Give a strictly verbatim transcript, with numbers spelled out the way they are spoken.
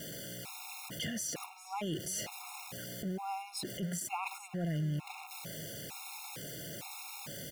Just right was exactly what I needed.